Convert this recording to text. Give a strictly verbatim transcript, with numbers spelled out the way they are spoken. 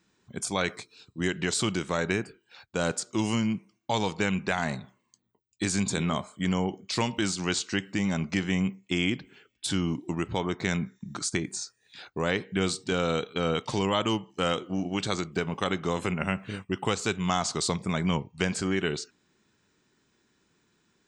It's like we're they're so divided that even all of them dying isn't enough. You know, Trump is restricting and giving aid to Republican states. Right, there's the uh, Colorado, uh, which has a Democratic governor, yeah. requested masks or something like no ventilators.